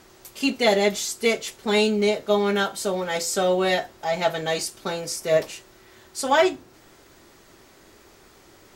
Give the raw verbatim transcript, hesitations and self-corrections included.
keep that edge stitch plain knit going up, so when I sew it I have a nice plain stitch. So I